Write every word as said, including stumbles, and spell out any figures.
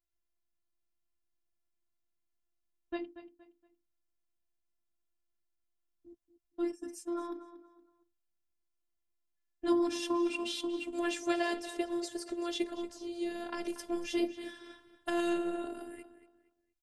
Oui, c'est ça. Non, on change, on change. Moi, je vois la différence parce que moi, j'ai grandi euh, à l'étranger. Euh,